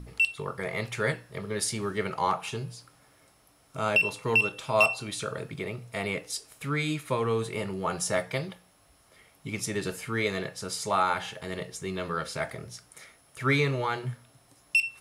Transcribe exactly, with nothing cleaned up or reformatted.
So we're going to enter it, and we're going to see we're given options. Uh, we'll scroll to the top, so we start right at the beginning, and it's three photos in one second. You can see there's a three, and then it's a slash, and then it's the number of seconds. Three in one,